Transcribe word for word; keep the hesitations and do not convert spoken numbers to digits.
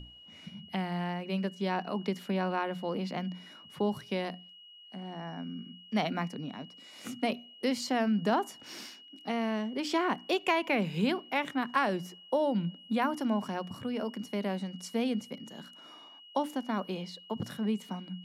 Uh, ik denk dat ja, ook dit voor jou waardevol is. En volg je... Um, nee, maakt ook niet uit. Nee, dus um, dat. Uh, dus ja, ik kijk er heel erg naar uit om jou te mogen helpen groeien ook in tweeduizend tweeëntwintig. Of dat nou is op het gebied van